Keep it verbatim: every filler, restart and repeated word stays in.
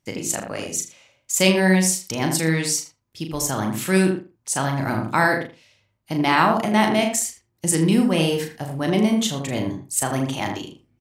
city subways. Singers, dancers, people selling fruit, selling their own art. And now in that mix is a new wave of women and children selling candy.